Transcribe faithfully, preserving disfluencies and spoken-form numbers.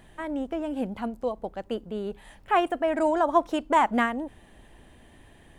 อันนี้ก็ยังเห็นทำตัวปกติดีใครจะไปรู้หรอว่าเขาคิดแบบนั้น